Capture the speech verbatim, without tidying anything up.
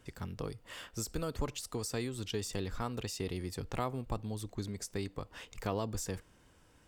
Кондой. За спиной творческого союза Джесси Алехандро, серия видеотравм под музыку из микстейпа и коллабы с